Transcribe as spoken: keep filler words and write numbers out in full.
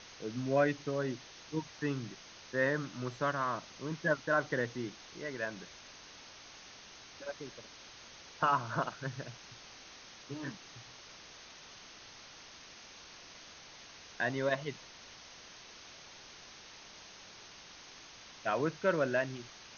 مواي تاي، بوكسنج، فاهم، مصارعه، وانت بتلعب كاراتيه. ايه يا جدعان ده؟ كاراتيه كاراتيه. انهي واحد؟ بتاع ويسكر ولا انهي؟